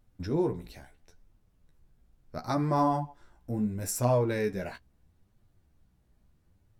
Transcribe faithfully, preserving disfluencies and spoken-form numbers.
جور می کرد. و اما اون مثال درخت